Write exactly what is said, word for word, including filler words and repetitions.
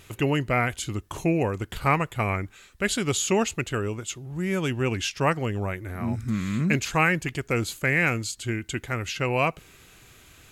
going back to the core, the Comic-Con, basically the source material that's really, really struggling right now, mm-hmm. and trying to get those fans to to kind of show up.